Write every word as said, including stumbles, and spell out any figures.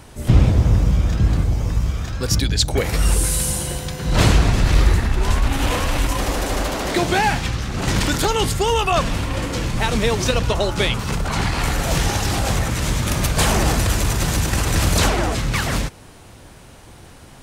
Let's do this quick. Go back! The tunnel's full of them! Adam Hale set up the whole thing.